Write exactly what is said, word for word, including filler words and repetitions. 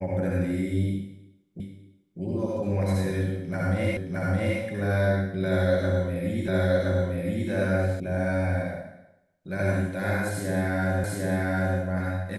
aprendí uno cómo hacer la, me- la mezcla, la, la medida, las medidas, la, la distancia, más